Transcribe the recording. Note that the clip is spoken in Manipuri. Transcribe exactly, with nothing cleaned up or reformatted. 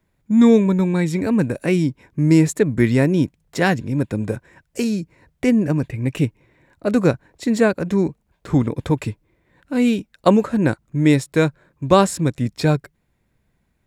ꯅꯣꯡꯃ ꯅꯣꯡꯃꯥꯏꯖꯤꯡ ꯑꯃꯗ ꯑꯩ ꯃꯦꯁꯇ ꯕꯤꯔꯤꯌꯥꯅꯤ ꯆꯥꯔꯤꯉꯩ ꯃꯇꯝꯗ ꯑꯩ ꯇꯤꯟ ꯑꯃ ꯊꯦꯡꯅꯈꯤ ꯑꯗꯨꯒ ꯆꯤꯟꯖꯥꯛ ꯑꯗꯨ ꯊꯨꯅ ꯑꯣꯊꯣꯛꯈꯤ꯫ ꯑꯩ ꯑꯃꯨꯛ ꯍꯟꯅ ꯃꯦꯁꯇ ꯕꯥꯁꯃꯇꯤ ꯆꯥꯛ